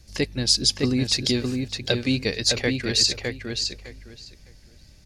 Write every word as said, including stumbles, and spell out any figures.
Thickness is believed to give a biga its characteristic.